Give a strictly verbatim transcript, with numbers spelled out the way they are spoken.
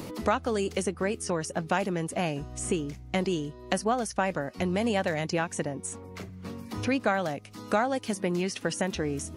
Broccoli is a great source of vitamins A, C, and E, as well as fiber and many other antioxidants. three Garlic. Garlic has been used for centuries